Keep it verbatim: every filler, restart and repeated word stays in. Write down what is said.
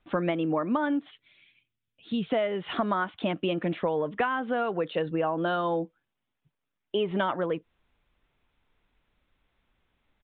for many more months. He says Hamas can't be in control of Gaza, which, as we all know, is not really